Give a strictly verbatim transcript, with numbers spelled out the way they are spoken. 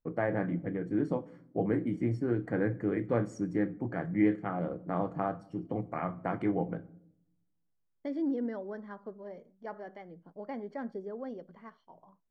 我带他女朋友，只是说我们已经是可能隔一段时间不敢约他了，然后他主动打打给我们。但是你也没有问他会不会要不要带女朋友，我感觉这样直接问也不太好啊。